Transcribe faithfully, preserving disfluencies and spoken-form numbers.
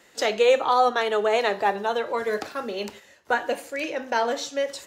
I gave all of mine away and I've got another order coming, but the free embellishment